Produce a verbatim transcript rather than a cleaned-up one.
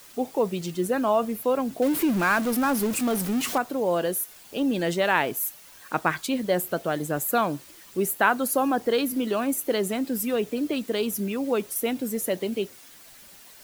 por covid dezenove foram confirmados nas últimas vinte e quatro horas em Minas Gerais. A partir desta atualização, o estado soma três milhões trezentos e oitenta e três mil oitocentos e setenta e